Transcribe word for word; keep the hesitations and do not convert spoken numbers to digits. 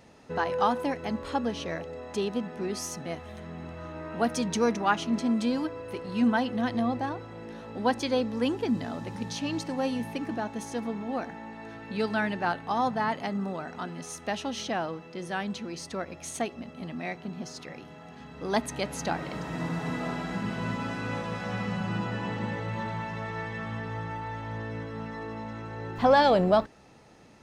by author and publisher David Bruce Smith. What did George Washington do that you might not know about? What did Abe Lincoln know that could change the way you think about the Civil War? You'll learn about all that and more on this special show designed to restore excitement in American history. Let's get started. Hello and welcome